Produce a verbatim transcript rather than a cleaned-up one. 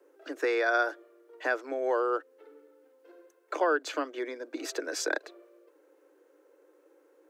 if they uh, have more cards from Beauty and the Beast in this set.